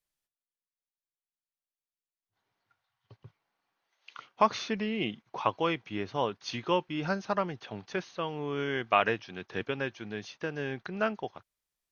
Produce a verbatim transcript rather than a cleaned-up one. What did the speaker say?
확실히 과거에 비해서 직업이 한 사람의 정체성을 말해주는, 대변해주는 시대는 끝난 것 같아.